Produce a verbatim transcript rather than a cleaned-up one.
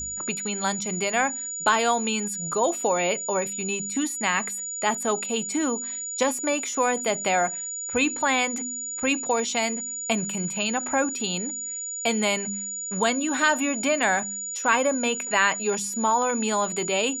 between lunch and dinner, by all means go for it. Or if you need two snacks, that's okay too. Just make sure that they're pre-planned, pre-portioned, and contain a protein. And then when you have your dinner, try to make that your smaller meal of the day